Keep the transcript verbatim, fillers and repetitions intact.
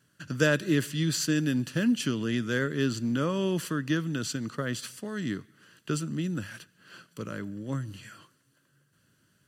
that if you sin intentionally, there is no forgiveness in Christ for you. Doesn't mean that, but I warn you.